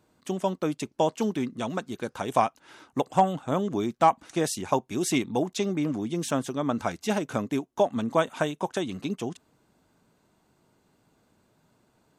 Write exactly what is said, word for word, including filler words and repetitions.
中方對直播中斷有乜嘢嘅睇法？陸康響回答嘅時候表示，冇正面回應上述嘅問題，只係強調郭文貴係國際刑警組織